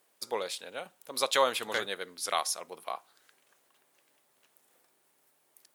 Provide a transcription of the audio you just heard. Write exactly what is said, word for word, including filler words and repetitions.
bezboleśnie, nie? Tam zaciąłem się może, okay. nie wiem, z raz albo dwa.